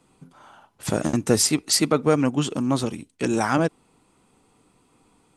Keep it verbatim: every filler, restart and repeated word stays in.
فانت سيب سيبك بقى من الجزء النظري اللي عمل.